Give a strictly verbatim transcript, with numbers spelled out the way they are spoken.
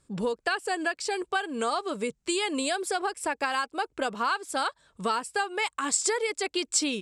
उपभोक्ता संरक्षण पर नव वित्तीय नियमसभक सकारात्मक प्रभावसँ वास्तवमे आश्चर्यचकित छी।